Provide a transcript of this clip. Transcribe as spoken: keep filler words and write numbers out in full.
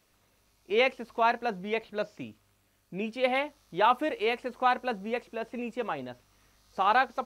ए x square plus B x plus सी नीचे है, या फिर ए x square plus B x plus सी नीचे माइनस, सारा सब